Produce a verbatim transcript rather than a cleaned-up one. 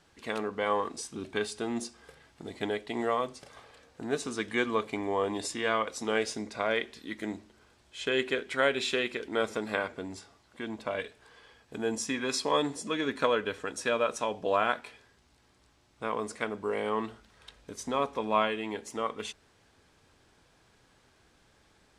to counterbalance the pistons and the connecting rods. And this is a good looking one. You see how it's nice and tight. You can shake it, try to shake it, nothing happens. Good and tight. And then see this one? Look at the color difference. See how that's all black? That one's kind of brown. It's not the lighting, it's not the sh